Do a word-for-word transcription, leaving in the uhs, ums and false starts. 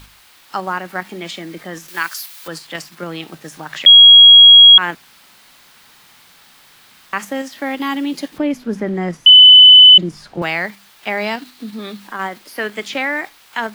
a lot of recognition because Knox was just brilliant with his lecture. Uh, classes for anatomy took place was in this square area. Mm-hmm. uh, so the chair of